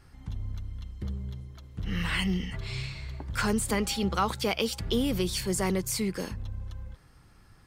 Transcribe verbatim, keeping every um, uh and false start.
Mann, Konstantin braucht ja echt ewig für seine Züge.